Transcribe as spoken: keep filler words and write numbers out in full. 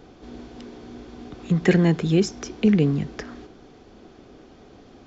интернет есть или нет?